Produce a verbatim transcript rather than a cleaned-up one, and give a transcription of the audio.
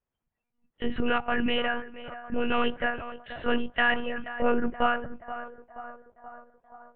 Es una palmera monoica, solitaria o agrupada.